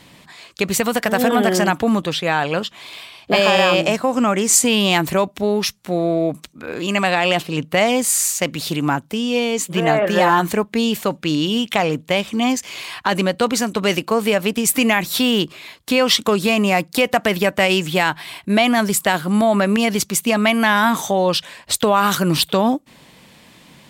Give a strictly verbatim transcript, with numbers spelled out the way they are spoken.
Και πιστεύω ότι θα καταφέρουμε mm. να τα ξαναπούμε ούτως ή άλλως. Ε, έχω γνωρίσει ανθρώπους που είναι μεγάλοι αθλητές, επιχειρηματίες, δυνατοί Βέβαια. άνθρωποι, ηθοποιοί, καλλιτέχνες. Αντιμετώπισαν τον παιδικό διαβήτη στην αρχή και ως οικογένεια και τα παιδιά τα ίδια με έναν δισταγμό, με μία δυσπιστία, με ένα άγχος στο άγνωστο.